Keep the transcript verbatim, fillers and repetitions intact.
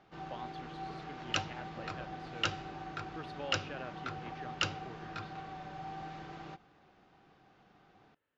sponsors. This is going to be an ad-light episode. First of all, shout out to you Patreon supporters.